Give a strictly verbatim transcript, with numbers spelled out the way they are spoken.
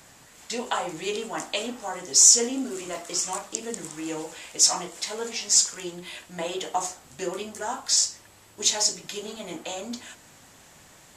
Do I really want any part of this silly movie that is not even real? It's on a television screen made of building blocks, which has a beginning and an end.